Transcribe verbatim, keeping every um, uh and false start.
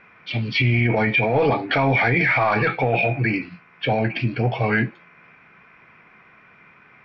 甚至為咗能夠喺下一個學年再見到佢。